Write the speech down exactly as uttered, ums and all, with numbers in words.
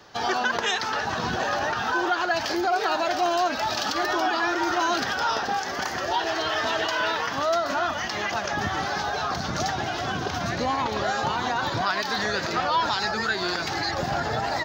Mana itu juga, mana itu juga.